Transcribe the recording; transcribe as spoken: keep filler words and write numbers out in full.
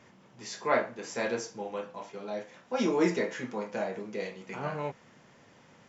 describe the saddest moment of your life why you always get three pointer I don't get anything one